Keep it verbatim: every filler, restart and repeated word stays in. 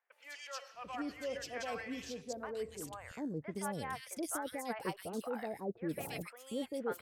Future of our future generations. I'm Lucas Ryan. This podcast is sponsored by iTunes Bar. Use favorite